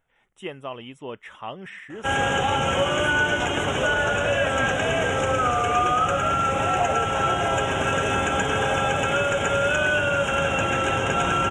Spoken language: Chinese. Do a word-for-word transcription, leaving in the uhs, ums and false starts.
建造了一座长十四米